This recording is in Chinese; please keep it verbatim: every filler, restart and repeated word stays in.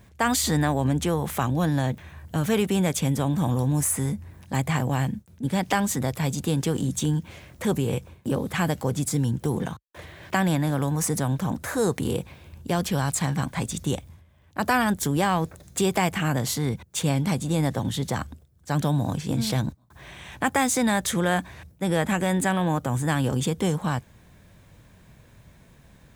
当时呢，我们就访问了呃菲律宾的前总统罗慕斯来台湾。你看当时的台积电就已经特别有它的国际知名度了。当年那个罗慕斯总统特别要求要参访台积电，那当然主要接待他的是前台积电的董事长张忠谋先生。嗯、那但是呢，除了那个他跟张忠谋董事长有一些对话。